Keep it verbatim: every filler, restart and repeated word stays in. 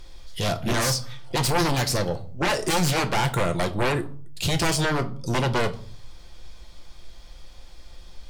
Yeah, you it's, know, it's really next level. What is your background? Like, where can you tell us a little, a little bit